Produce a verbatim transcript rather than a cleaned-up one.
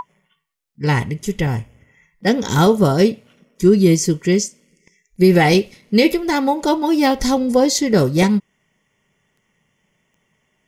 là Đức Chúa Trời, Đấng ở với Chúa Giêsu Christ. Vì vậy, nếu chúng ta muốn có mối giao thông với sứ đồ Giăng,